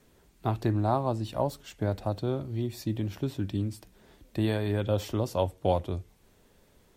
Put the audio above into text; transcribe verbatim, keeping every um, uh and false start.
Nachdem Lara sich ausgesperrt hatte, rief sie den Schlüsseldienst, der ihr das Schloss aufbohrte.